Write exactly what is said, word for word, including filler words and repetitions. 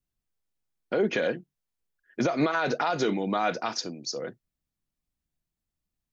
Okay. Is that Mad Adam or Mad Atom? Sorry.